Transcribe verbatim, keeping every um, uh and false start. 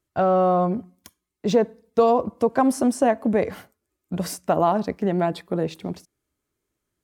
uh, že to, to, kam jsem se jakoby dostala, řekněme, ačkoliv ještě mám